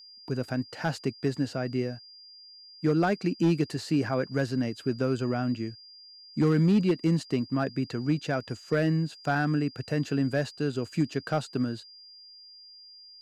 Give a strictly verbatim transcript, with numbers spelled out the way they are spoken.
with a fantastic business idea. You're likely eager to see how it resonates with those around you. Your immediate instinct might be to reach out to friends, family, potential investors, or future customers.